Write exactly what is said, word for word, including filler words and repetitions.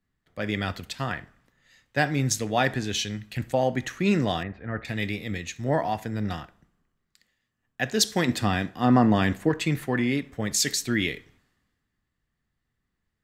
by the amount of time. That means the Y position can fall between lines in our ten eighty image more often than not. At this point in time, I'm on line fourteen forty-eight point six three eight.